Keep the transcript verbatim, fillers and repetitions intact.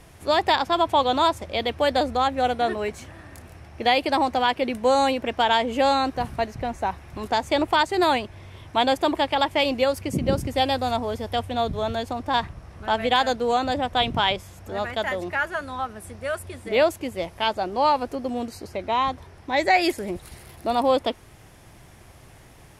Sabe a folga nossa? É depois das nove horas da noite. E daí que nós vamos tomar aquele banho, preparar a janta para descansar. Não tá sendo fácil não, hein? Mas nós estamos com aquela fé em Deus, que se Deus quiser, né, Dona Rose? Até o final do ano nós vamos estar... Tá, a virada do ano nós já tá em paz. Nós vai estar de casa nova, se Deus quiser. Deus quiser. Casa nova, todo mundo sossegado. Mas é isso, gente. Dona Rose tá